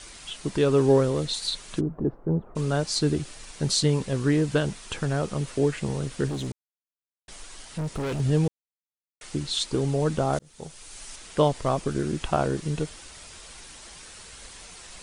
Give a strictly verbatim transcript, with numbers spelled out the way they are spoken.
with the other royalists to a distance from that city, and seeing every event turn out unfortunately for his will, and threaten him with be still more direful, thought proper to retire into